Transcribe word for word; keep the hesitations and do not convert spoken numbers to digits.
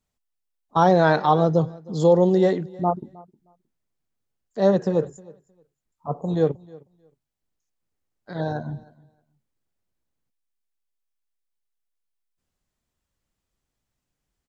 Aynen, aynen, anladım. Zorunlu ya. Evet, evet. Hatırlıyorum. Ee,